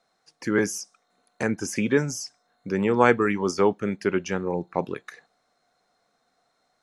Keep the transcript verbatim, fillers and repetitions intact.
To its antecedents, the new library was open to the general public.